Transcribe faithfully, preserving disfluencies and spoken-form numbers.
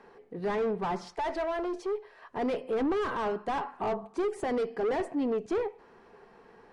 rhyme વાંચતા જવાની છે અને એમાં આવતા ઓબ્જેક્ટ્સ અને કલર્સની નીચે